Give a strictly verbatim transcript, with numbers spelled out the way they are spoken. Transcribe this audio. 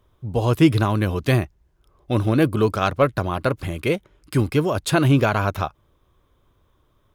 بہت ہی گھناؤنے ہوتے ہیں۔ انہوں نے گلوکار پر ٹماٹر پھینکے کیونکہ وہ اچھا نہیں گا رہا تھا۔